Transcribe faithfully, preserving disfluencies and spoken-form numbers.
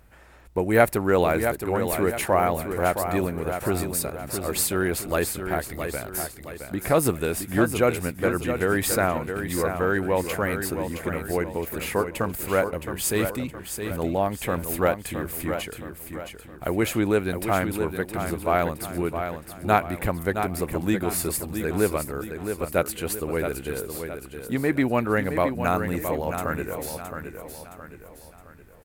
But we have to realize we have that to going realize through a trial and perhaps dealing with a prison sentence are serious life-impacting events. Because of this, your judgment better be very sound, and you are very well trained so that you can avoid both the short-term threat of your safety and the long-term threat to your future. I wish we lived in times where victims of violence would not become victims of the legal systems they live under, but that's just the way that it is. You may be wondering about non-lethal alternatives.